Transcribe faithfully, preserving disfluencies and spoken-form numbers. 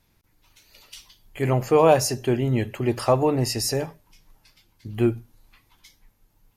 Que l'on ferait à cette ligne tous les travaux nécessaires ? deux.